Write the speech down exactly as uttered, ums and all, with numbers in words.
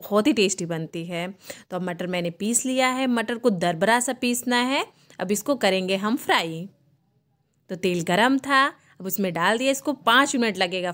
बहुत ही टेस्टी बनती है। तो अब मटर मैंने पीस लिया है, मटर को दरबरा सा पीसना है। अब इसको करेंगे हम फ्राई। तो तेल गरम था, अब उसमें डाल दिया, इसको पाँच मिनट लगेगा